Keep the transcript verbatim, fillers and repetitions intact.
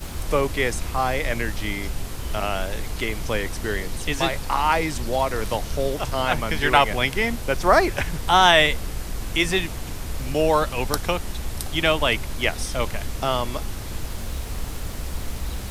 focus, high energy uh, gameplay experience. Is My it, eyes water the whole time I'm doing it. Because you're not it. blinking? That's right. uh, is it more overcooked? You know, like... Yes. Okay. Um,